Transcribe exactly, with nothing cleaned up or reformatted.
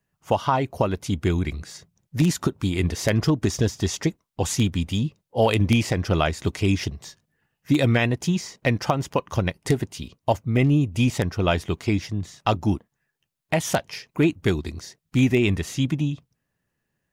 for high-quality buildings. These could be in the Central Business District or C B D or in decentralized locations. The amenities and transport connectivity of many decentralized locations are good. As such, great buildings, be they in the C B D,